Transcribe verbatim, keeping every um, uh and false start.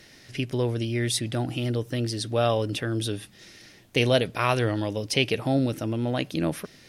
People over the years who don't handle things as well in terms of they let it bother them or they'll take it home with them. I'm like, you know, for